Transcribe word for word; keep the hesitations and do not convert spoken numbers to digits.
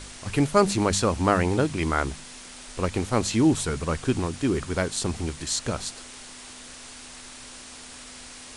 I can fancy myself marrying an ugly man, but I can fancy also that I could not do it without something of disgust.